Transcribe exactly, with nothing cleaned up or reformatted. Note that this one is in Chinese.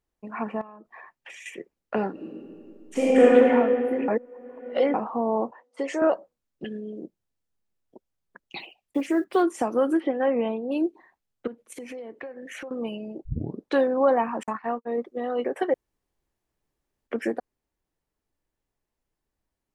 你好像是嗯，竞争非常激烈，然后其实嗯。其实做想做咨询的原因，不，其实也更说明我对于未来好像还有没没有一个特别不知道。